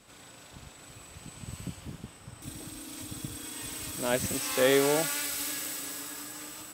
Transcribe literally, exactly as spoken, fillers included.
Nice and stable.